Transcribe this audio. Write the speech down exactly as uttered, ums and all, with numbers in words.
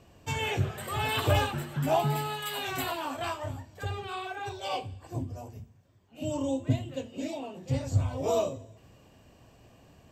Belum. Belum. Aduh belum nih. Murupen geni on cer sawe.